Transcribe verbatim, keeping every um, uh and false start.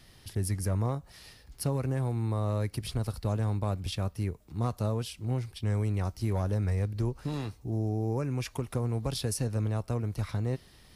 في ليزيكزامان تصورناهم كي باش نضغطوا عليهم بعد باش يعطيوا ما عطاوش مش ناويين يعطيوا على ما يبدو والمشكل كونه برشا اساتذه من يعطيو الامتحانات